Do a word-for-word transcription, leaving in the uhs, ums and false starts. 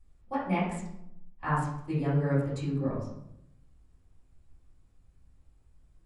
"What next?" asked the younger of the two girls.